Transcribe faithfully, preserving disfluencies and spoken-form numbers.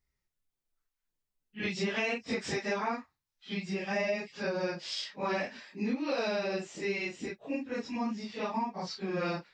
Plus direct, et cetera. Plus direct, euh, ouais. Nous, euh, c'est c'est complètement différent parce que euh,